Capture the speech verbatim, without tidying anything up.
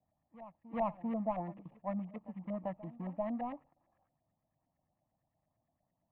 Ja, vielen Dank. Ich freue mich wirklich sehr, dass ich hier sein darf.